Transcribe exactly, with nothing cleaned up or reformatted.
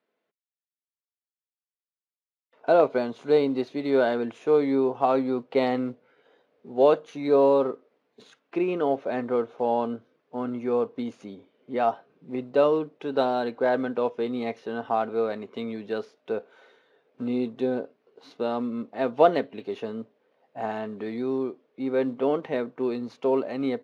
Hello friends, today in this video I will show you how you can watch your screen of Android phone on your P C. Yeah, without the requirement of any external hardware or anything, you just uh, need uh, some uh, one application, and you even don't have to install any